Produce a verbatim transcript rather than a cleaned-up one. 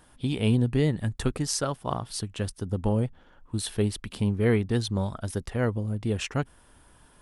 "He ain't a been and took hisself off," suggested the boy, whose face became very dismal as the terrible idea struck.